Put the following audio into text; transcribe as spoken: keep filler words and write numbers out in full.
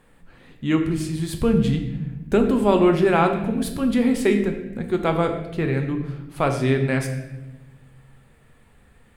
E eu preciso expandir tanto o valor gerado como expandir a receita, né, que eu estava querendo fazer nessa